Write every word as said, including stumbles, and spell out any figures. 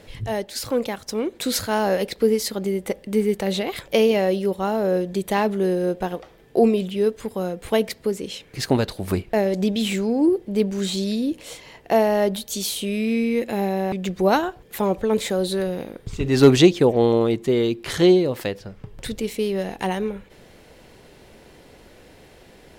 Euh, tout sera en carton, tout sera euh, exposé sur des, éta- des étagères et il euh, y aura euh, des tables euh, par, au milieu pour, euh, pour exposer. Qu'est-ce qu'on va trouver ? euh, Des bijoux, des bougies, euh, du tissu, euh, du bois, enfin plein de choses. Euh. C'est des objets qui auront été créés en fait ? Tout est fait euh, à la main.